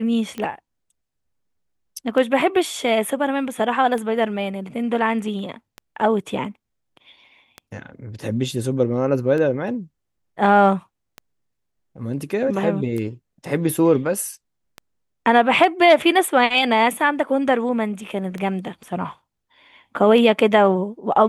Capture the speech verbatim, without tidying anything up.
مش لا. ما كنتش بحبش سوبرمان بصراحة ولا سبايدر مان، الاتنين دول عندي اوت يعني. يعني ما بتحبيش سوبرمان ولا سبايدر مان؟ اه. اما انت كده بتحبي بحب. ايه؟ بتحبي سور بس؟ انا بحب في ناس معينة، بس عندك وندر وومن دي كانت جامدة بصراحة، قوية كده و...